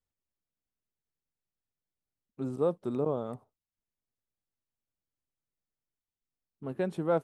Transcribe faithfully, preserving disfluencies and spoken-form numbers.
بالظبط اللي هو ما كانش بقى